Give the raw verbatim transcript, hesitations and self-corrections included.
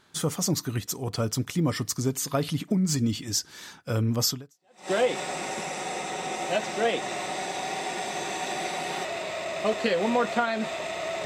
Das Verfassungsgerichtsurteil zum Klimaschutzgesetz reichlich unsinnig ist, ähm, was zuletzt... That's great. That's great. Okay, one more time.